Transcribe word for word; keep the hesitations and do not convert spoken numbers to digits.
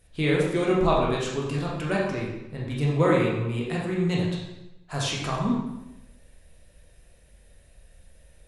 Here Fyodor Pavlovitch will get up directly and begin worrying me every minute. Has she come?